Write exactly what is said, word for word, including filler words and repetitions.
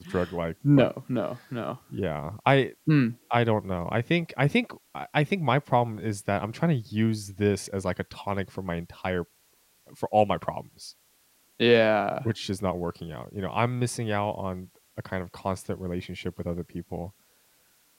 drug life. No, no, no. Yeah, I mm. I don't know. I think I think I think my problem is that I'm trying to use this as like a tonic for my entire for all my problems. Yeah, which is not working out. You know, I'm missing out on a kind of constant relationship with other people.